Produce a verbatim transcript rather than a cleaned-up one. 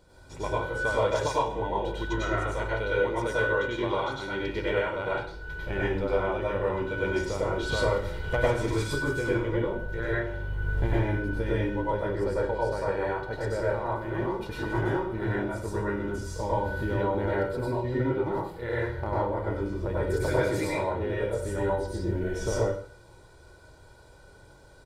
So they soften mould, which means they have to, once they grow too large, they need to get out of that, and uh, they grow into the next stage. So basically split them in the middle, and then what they do is they pulsate out. It takes about half an hour to come out, and that's the remnants of the old. Now, if it's not humid enough, uh, what happens is they get the plastic, yeah, that's the old skin in there. So